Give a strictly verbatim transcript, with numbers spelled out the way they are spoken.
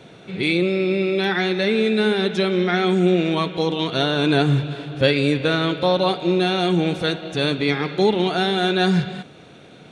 إن علينا جمعه وقرآنه فإذا قرأناه فاتبع قرآنه